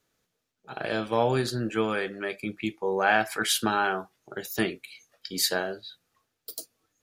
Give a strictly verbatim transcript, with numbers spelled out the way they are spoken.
"I have always enjoyed making people laugh or smile or think," he says.